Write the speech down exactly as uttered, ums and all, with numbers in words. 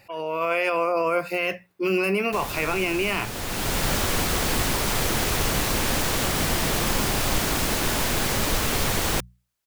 โอ๊ย โอ๊ย โอ๊ย เพชร มึง แล้วนี่มึงบอกใครบ้างยังเนี่ย?